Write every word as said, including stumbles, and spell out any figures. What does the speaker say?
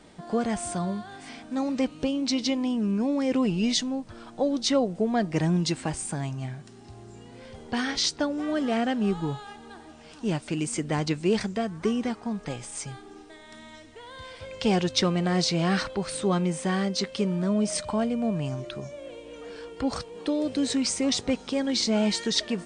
O coração não depende de nenhum heroísmo ou de alguma grande façanha. Basta um olhar amigo e a felicidade verdadeira acontece. Quero te homenagear por sua amizade que não escolhe momento, por todos os seus pequenos gestos que